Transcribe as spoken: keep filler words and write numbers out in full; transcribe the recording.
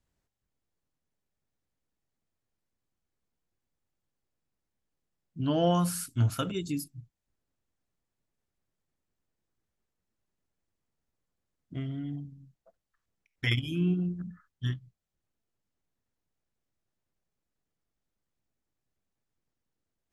Nossa, não sabia disso. Hum, bem.